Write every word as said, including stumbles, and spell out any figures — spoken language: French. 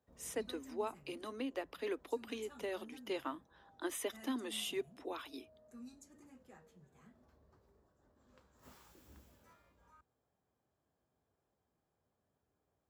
Cette voie est nommée d'après le propriétaire du terrain, un certain monsieur Poirier.